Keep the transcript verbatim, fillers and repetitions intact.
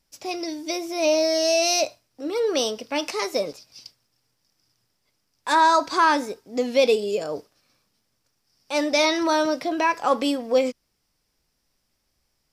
It's time to visit Ming Ming, my cousins. I'll pause the video. And then when we come back, I'll be with